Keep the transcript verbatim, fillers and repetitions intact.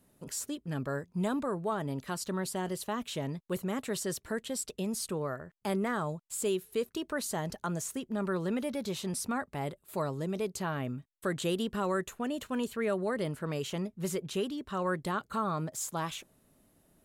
Sleep Number, number one in customer satisfaction with mattresses purchased in-store. And now, save fifty percent on the Sleep Number Limited Edition Smart Bed for a limited time. For J D Power twenty twenty-three award information, visit j d power dot com slash